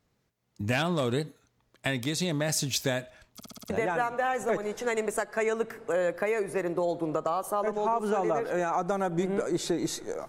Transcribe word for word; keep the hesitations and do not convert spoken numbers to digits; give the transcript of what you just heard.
Download it and it gives me a message that depremde her zaman evet. için hani mesela kayalık kaya üzerinde olduğunda daha sağlam evet, olduğunu havzalar, yani Adana büyük işte, işte